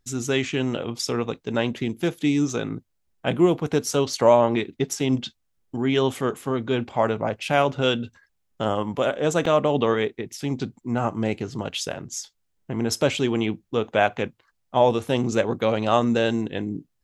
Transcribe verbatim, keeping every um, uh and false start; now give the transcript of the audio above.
of sort of like the nineteen fifties, and I grew up with it so strong. It, it seemed real for, for a good part of my childhood. Um, but as I got older, it, it seemed to not make as much sense. I mean, especially when you look back at all the things that were going on then, and